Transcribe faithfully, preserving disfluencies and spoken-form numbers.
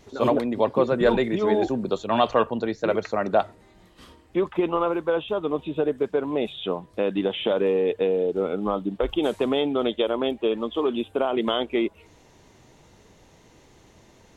no, no, quindi qualcosa di Allegri più, si vede subito, se non altro dal punto di vista della personalità. Più che non avrebbe lasciato, non si sarebbe permesso eh, di lasciare eh, Ronaldo in panchina, temendone chiaramente non solo gli strali ma anche